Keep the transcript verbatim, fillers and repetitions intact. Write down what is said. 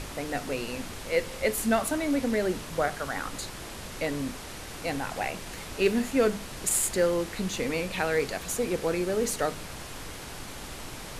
thing that we, it, it's not something we can really work around in, in that way. Even if you're still consuming a calorie deficit, your body really struggles